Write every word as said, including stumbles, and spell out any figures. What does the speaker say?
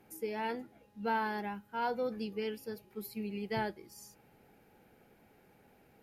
Se han barajado diversas posibilidades.